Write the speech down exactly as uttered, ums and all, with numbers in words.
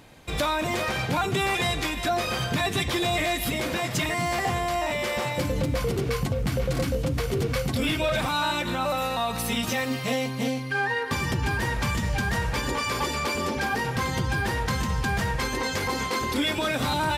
ताने भंगेरे बिठो नजकले सी बेचैन तुई मोर हार्ट ऑक्सीजन है तुई मोर हार्ट